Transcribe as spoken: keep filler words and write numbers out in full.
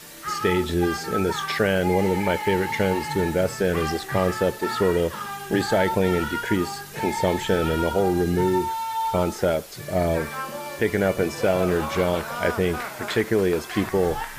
stages in this trend. One of the, my favorite trends to invest in is this concept of sort of recycling and decreased consumption, and the whole remove concept of picking up and selling your junk. I think particularly as people